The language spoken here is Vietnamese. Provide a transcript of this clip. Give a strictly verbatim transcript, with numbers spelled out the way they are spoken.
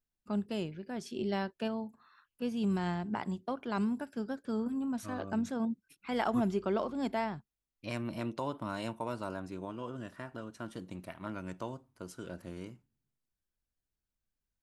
còn kể với cả chị là kêu cái gì mà bạn ấy tốt lắm các thứ các thứ, nhưng mà sao lại Ờ, cắm sừng? Hay là ông làm gì có lỗi với người ta? em em tốt mà em có bao giờ làm gì có lỗi với người khác đâu, trong chuyện tình cảm em là người tốt, thực sự là thế.